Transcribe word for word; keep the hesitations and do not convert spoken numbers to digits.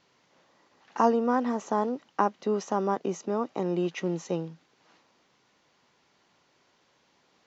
Aliman Hassan Abdul Samad Ismail and Lee Choon Seng